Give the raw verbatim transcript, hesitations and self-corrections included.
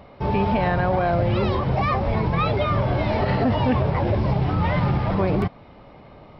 See Hannah Welly. Pointing